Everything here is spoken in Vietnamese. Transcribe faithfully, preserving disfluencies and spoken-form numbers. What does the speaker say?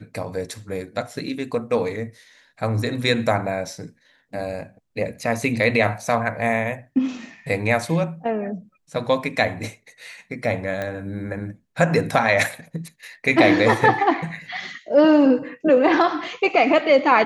kiểu về chụp về bác sĩ với quân đội ấy. Không, diễn viên toàn là sự- à, đẹp trai xinh gái đẹp sao hạng A ấy, để nghe suốt. Ừ. Xong có cái cảnh cái cảnh à, hất điện thoại à cái cảnh đấy. Ừ, đúng không, cái cảnh hết điện thoại